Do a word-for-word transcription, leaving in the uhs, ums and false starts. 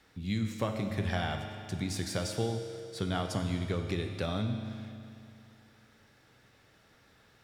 you fucking could have to be successful, so now it's on you to go get it done.